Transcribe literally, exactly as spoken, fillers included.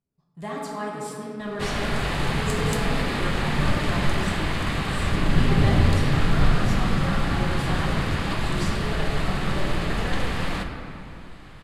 That's why the sleep number